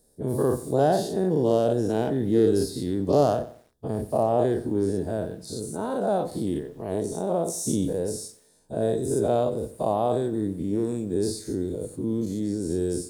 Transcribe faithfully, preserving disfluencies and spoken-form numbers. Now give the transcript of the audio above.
And for flesh and blood has not revealed this to you, but my Father who is in heaven. So it's not about Peter, right? It's not about Cephas. Uh, it's about the Father revealing this truth of who Jesus is